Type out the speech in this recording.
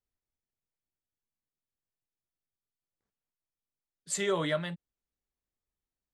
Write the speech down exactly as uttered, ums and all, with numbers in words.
Sí, obviamente.